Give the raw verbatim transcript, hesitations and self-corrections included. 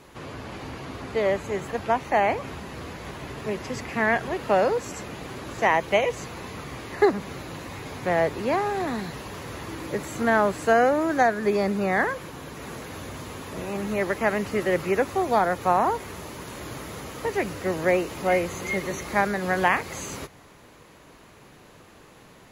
This is the buffet, which is currently closed. Sad face. But yeah, it smells so lovely in here. And here we're coming to the beautiful waterfall. Such a great place to just come and relax.